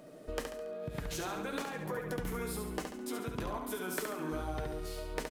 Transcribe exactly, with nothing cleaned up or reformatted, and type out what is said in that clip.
Shine the light, break the prism, to the dawn, to the sunrise.